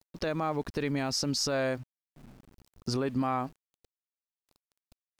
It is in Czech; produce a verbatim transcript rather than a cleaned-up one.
téma, o kterým já jsem se s lidma